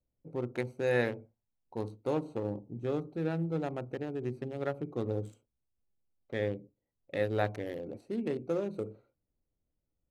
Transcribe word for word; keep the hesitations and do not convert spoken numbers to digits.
¿Por qué ser costoso? Yo estoy dando la materia de diseño gráfico dos, que es la que le sigue y todo eso.